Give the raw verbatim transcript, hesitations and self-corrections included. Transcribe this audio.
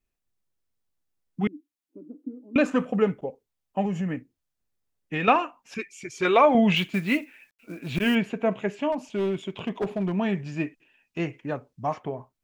Oui, c'est-à-dire qu'on laisse le problème, quoi, en résumé. Et là, c'est c'est- c'est là où je t'ai dit, euh, j'ai eu cette impression, ce, ce truc au fond de moi, il me disait, hé, regarde, barre-toi.